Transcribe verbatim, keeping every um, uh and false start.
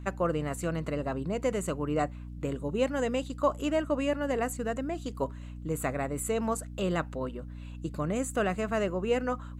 la coordinación entre el Gabinete de Seguridad del Gobierno de México y del Gobierno de la Ciudad de México. Les agradecemos el apoyo. Y con esto, la jefa de gobierno